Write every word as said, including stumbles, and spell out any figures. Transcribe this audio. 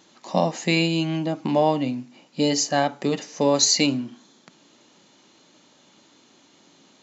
Coffee in the morning is a beautiful thing.